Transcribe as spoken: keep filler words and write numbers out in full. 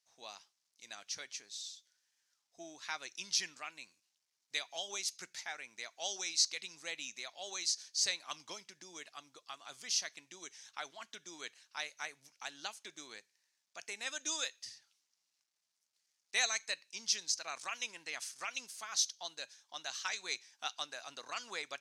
who are in our churches who have an engine running. They're always preparing. They're always getting ready. They're always saying, I'm going to do it. I'm, I'm, I wish I can do it. I want to do it. I, I, I love to do it. But they never do it. They're like that engines that are running and they are running fast on the on the highway, uh, on the on the runway, but